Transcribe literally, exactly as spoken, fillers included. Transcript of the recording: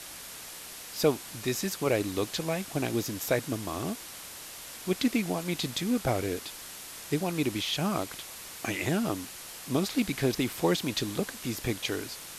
So this is what I looked like when I was inside Mama? What do they want me to do about it? They want me to be shocked. I am. Mostly because they force me to look at these pictures.